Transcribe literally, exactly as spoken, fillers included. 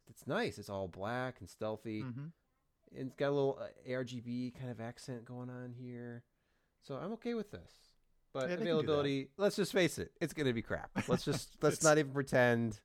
it's nice. It's all black and stealthy. Mm-hmm. And it's got a little A R G B kind of accent going on here. So I'm okay with this. But yeah, availability, let's just face it, it's going to be crap. Let's just let's not even pretend.